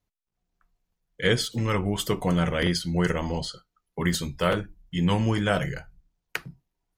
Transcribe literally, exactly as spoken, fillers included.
Es un arbusto con la raíz muy ramosa, horizontal y no muy larga.